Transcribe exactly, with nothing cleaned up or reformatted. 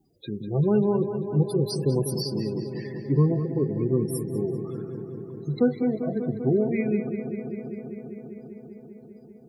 名前はもちろん知ってますし、いろんなところで見るんですけど、最初にあれってどういう